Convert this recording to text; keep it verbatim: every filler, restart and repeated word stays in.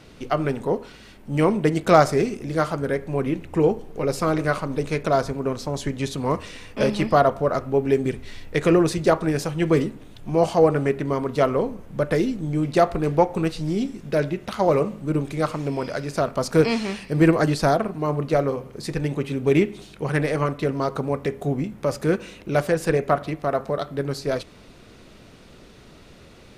am nañ ko ñoom dañuy classé li nga xam ne rek moo di clos wala sans li nga xam ne dañ koy classé mu doon sans suite justement ci par rapport ak boobu le mbir et que loolu si jàpp nañ ne sax ñu bëri moo xawoon a métti Mamour Diallo ba tey ñu jàpp ne bokk na ci ñi dal di taxawaloon mbirum ki nga xam ne moo di Adji Sarr parce que mbirum Adji Sarr Mamour Diallo cité nañ ko ci lu bëri wax na ne éventuellement que moo teg coup bi parce que l'affaire serait partie par rapport ak dénonciation